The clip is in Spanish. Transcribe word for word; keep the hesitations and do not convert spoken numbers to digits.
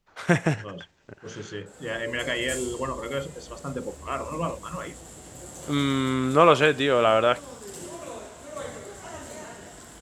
Ostras. Pues sí, sí. Y ahí mira que ahí el, bueno, creo que es, es bastante popular, ¿no? El balonmano ahí. Mm, no lo sé, tío, la verdad